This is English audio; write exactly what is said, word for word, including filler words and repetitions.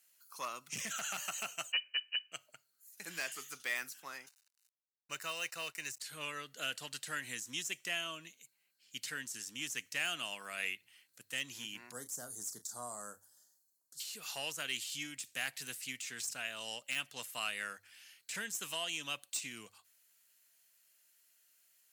club. And that's what the band's playing. Macaulay Culkin is told, uh, told to turn his music down. He turns his music down all right, but then he mm-hmm. breaks out his guitar, hauls out a huge Back to the Future style amplifier, turns the volume up to